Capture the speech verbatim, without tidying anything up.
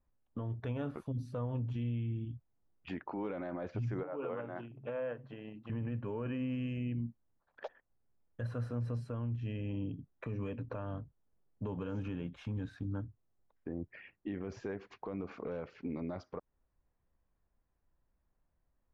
Não tem a função de, De cura, né? Mais pra de cura, segurador, mas né? de, é, de diminuir dor e essa sensação de que o joelho tá dobrando direitinho, assim, né? Sim. E você, quando, é, nas